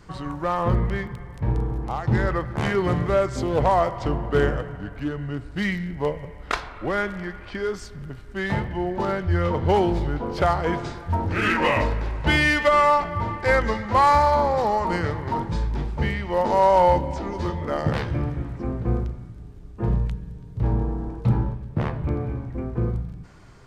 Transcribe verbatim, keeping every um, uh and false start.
Around me, I get a feeling that's so hard to bear. You give me fever when you kiss me, fever when you hold me tight. Fever, fever in the morning, fever all through the night.